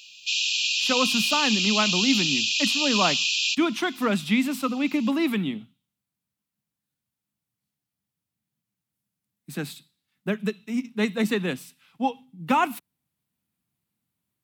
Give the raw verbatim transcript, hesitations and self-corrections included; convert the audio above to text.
Show us a sign that we might believe in you. It's really like, do a trick for us, Jesus, so that we can believe in you. He says, they, they, they say this, well, God